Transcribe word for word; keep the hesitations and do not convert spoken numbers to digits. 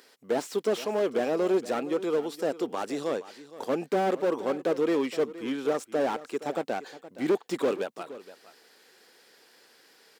ব্যস্ততার সময় ব্যাঙ্গালোরের যানজটের অবস্থা এত বাজে হয়, ঘন্টার পর ঘন্টা ধরে ওইসব ভিড় রাস্তায় আটকে থাকাটা বিরক্তিকর ব্যাপার।